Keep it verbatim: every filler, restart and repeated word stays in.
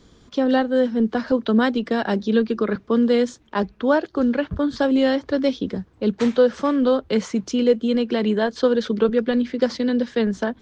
que hablar de desventaja automática, aquí lo que corresponde es actuar con responsabilidad estratégica. El punto de fondo es si Chile tiene claridad sobre su propia planificación en defensa